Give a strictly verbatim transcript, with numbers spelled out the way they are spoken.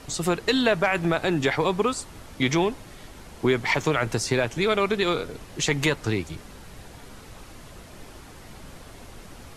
صفر الا بعد ما انجح وابرز يجون ويبحثون عن تسهيلات لي، وانا اوريدي شقيت طريقي.